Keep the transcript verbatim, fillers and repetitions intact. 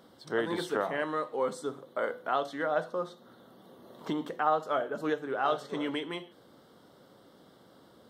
It's very I think distraught. It's the camera or it's the... Right, Alex, are your eyes closed? Can you... Alex, alright, that's what you have to do. Alex, can you meet me?